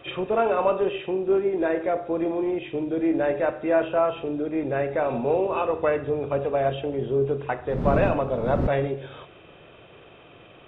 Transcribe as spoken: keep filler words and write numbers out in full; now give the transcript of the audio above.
সুতরাং আমাদের সুন্দরী নায়িকা পরিমণি, সুন্দরী নায়িকা পিয়াসা, সুন্দরী নায়িকা মৌ, আরো কয়েকজন হয়তো বা এর সঙ্গে জড়িত থাকতে পারে আমাদের র্যাপ কাহিনী